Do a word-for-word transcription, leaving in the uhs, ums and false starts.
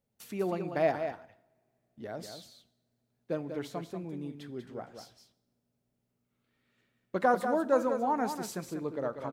feeling bad, yes, then there's something we need to address. But God's Word doesn't want us to simply look at our